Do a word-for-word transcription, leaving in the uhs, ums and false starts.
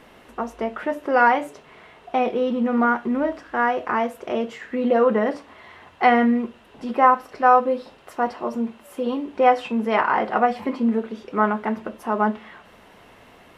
aus der Crystallized L E, die Nummer null drei Iced Age Reloaded. Ähm, die gab es, glaube ich, zweitausendzehn. Der ist schon sehr alt, aber ich finde ihn wirklich immer noch ganz bezaubernd.